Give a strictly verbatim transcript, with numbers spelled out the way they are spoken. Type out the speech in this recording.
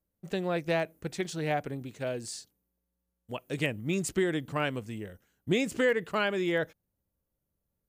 something like that potentially happening because, what, again, mean-spirited crime of the year. Mean-spirited crime of the year.